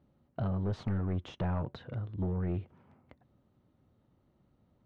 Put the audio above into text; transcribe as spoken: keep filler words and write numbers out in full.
a listener reached out, uh, Lori,